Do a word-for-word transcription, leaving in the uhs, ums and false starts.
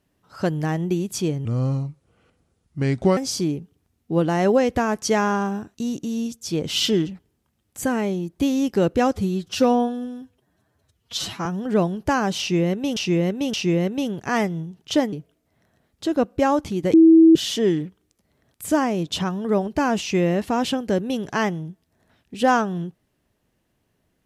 很难理解呢？没关系，我来为大家一一解释。在第一个标题中，长荣大学命学命学命案证，这个标题的意思是在长荣大学发生的命案让